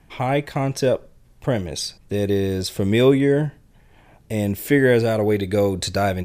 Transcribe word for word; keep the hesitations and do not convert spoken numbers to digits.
high concept premise that is familiar and figures out a way to go to dive